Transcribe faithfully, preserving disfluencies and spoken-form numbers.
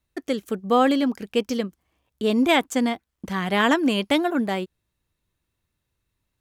ത്തിൽ ഫുട്ബോളിലും ക്രിക്കറ്റിലും എൻറെ അച്ഛന് ധാരാളം നേട്ടങ്ങളുണ്ടായി.